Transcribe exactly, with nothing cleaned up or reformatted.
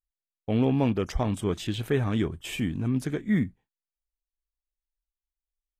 红楼梦的创作其实非常有趣。那么这个玉